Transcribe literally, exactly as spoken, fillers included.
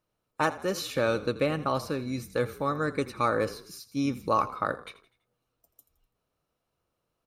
At this show, the band also used their former guitarist Steve Lockhart.